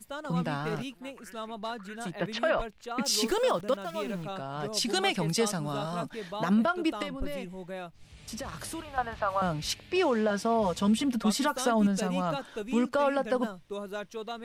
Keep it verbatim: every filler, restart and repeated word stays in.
본다. 지금이 어떤 상황입니까? 지금의 경제 상황, 난방비 때문에 진짜 악소리 나는 상황, 식비 올라서 점심도 도시락 싸오는 상황, 물가 올랐다고